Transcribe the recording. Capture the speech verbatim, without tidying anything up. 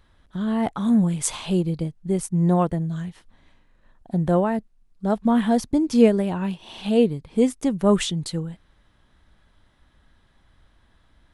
I always hated it, this northern life, and though I loved my husband dearly, I hated his devotion to it.